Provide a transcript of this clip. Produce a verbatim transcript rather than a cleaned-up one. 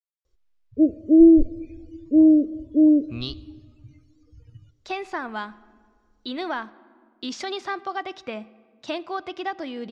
に、ケンさんは犬は一緒に散歩ができて健康的だという